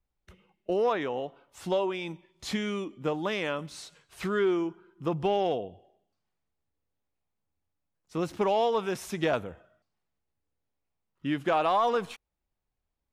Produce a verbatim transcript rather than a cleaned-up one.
oil flowing to the lamps through the bowl. So let's put all of this together. You've got olive trees